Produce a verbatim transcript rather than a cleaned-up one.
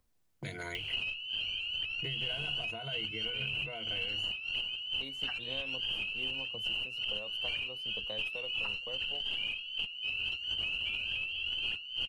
De Nike. Literal, la pasada la dijeron pero al revés. Disciplina de motociclismo consiste en superar obstáculos sin tocar el suelo con el cuerpo.